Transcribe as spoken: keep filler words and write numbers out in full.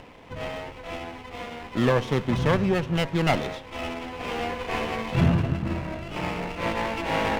Los episodios nacionales.